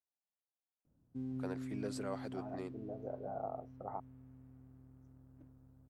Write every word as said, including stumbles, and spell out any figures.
كان الفيل الأزرق واحد آه، واتنين. الفيل الأزرق ده الصراحة